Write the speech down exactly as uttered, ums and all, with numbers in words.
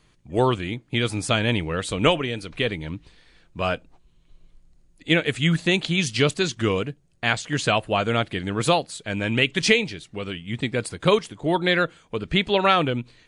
worthy. He doesn't sign anywhere, so nobody ends up getting him. But, you know, if you think he's just as good, ask yourself why they're not getting the results, and then make the changes, whether you think that's the coach, the coordinator, or the people around him.